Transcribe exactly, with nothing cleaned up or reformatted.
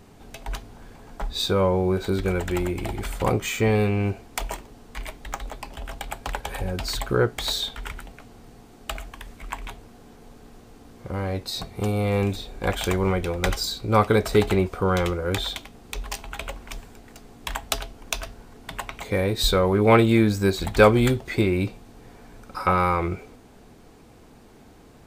So this is going to be function add scripts. Alright, and actually what am I doing? That's not going to take any parameters. Okay, so we want to use this W P um,